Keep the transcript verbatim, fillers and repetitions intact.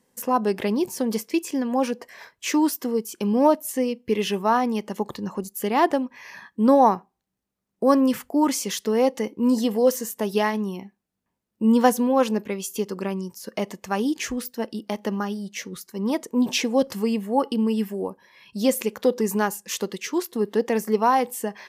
слабые границы, он действительно может чувствовать эмоции, переживания того, кто находится рядом, но он не в курсе, что это не его состояние. Невозможно провести эту границу. Это твои чувства и это мои чувства. Нет ничего твоего и моего. Если кто-то из нас что-то чувствует, то это разливается